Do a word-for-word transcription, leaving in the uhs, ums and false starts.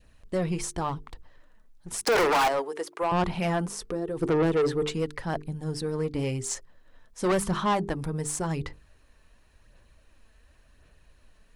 There he stopped, and stood a while with his broad hands spread over the letters which he had cut in those early days, so as to hide them from his sight.